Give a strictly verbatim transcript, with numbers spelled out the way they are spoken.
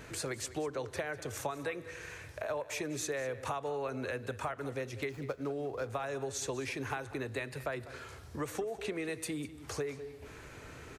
have explored alternative funding options, uh, Pavel and uh, Department of Education, but no uh, viable solution has been identified. Refoe Community Play